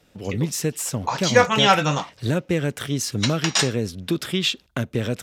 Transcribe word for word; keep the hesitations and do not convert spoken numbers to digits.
Enけど、明らかにあれだな。mille sept cent quarante-quatre, l'impératrice Marie-Thérèse d'Autriche, impératrice